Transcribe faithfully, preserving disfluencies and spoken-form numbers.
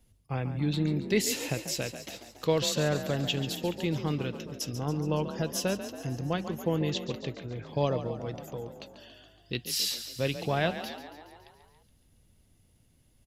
I'm using this headset, Corsair Vengeance fourteen hundred. It's an analog headset and the microphone is particularly horrible by default. It's very quiet.